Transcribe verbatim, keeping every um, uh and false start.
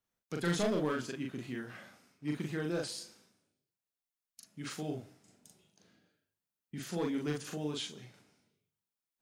But there's other words that you could hear. You could hear this. You fool. You fool, you lived foolishly.